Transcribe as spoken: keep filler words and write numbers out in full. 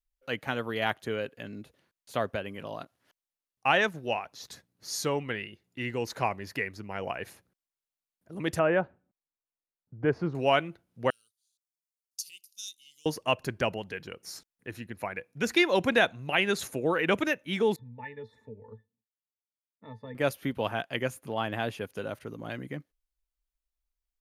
like kind of react to it and start betting it a lot. I have watched so many Eagles Commies games in my life. And let me tell you, this is one where take the Eagles up to double digits if you can find it. This game opened at minus four. It opened at Eagles minus four. Oh, so I guess people ha- I guess the line has shifted after the Miami game.